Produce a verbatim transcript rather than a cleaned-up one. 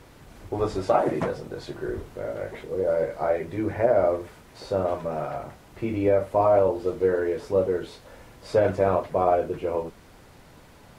Well, the society doesn't disagree with that, actually. I, I do have some uh, P D F files of various letters sent out by the Jehovah's